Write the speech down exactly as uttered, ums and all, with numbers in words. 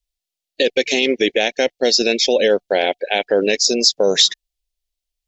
It became the backup presidential aircraft after Nixon's first.